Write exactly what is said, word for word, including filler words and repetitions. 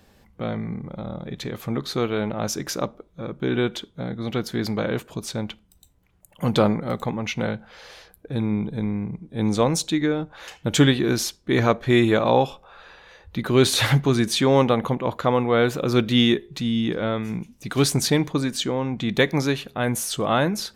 beim äh, E T F von Luxor, der den A S X abbildet, äh, Gesundheitswesen bei elf Prozent. Und dann äh, kommt man schnell in, in, in sonstige. Natürlich ist B H P hier auch die größte Position, dann kommt auch Commonwealth. Also die, die, ähm, die größten zehn Positionen, die decken sich eins zu eins.